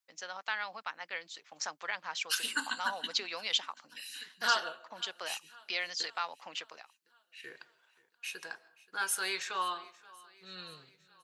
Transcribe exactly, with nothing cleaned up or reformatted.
原则的话，当然我会把那个人嘴封上，不让他说这句话，然后我们就永远是好朋友。但是我控制不了别人的嘴巴，我控制不了。是，是的。那所以说，嗯，